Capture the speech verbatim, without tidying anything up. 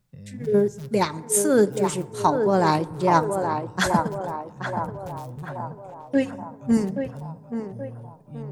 是两次，就是跑过来这样子。对，嗯，对，嗯，对，嗯。